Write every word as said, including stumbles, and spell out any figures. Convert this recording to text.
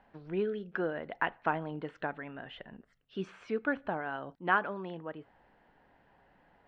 really good at filing discovery motions. He's super thorough, not only in what he's